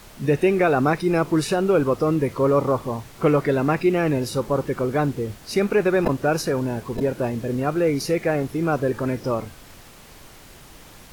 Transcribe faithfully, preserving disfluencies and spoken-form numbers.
Detenga la máquina pulsando el botón de color rojo. Coloque la máquina en el soporte colgante. Siempre debe montarse una cubierta impermeable y seca encima del conector.